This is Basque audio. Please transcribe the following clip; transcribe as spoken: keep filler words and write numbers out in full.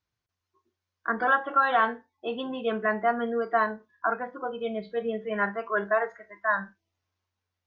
Antolatzeko eran, egin diren planteamenduetan, aurkeztuko diren esperientzien arteko elkarrizketetan...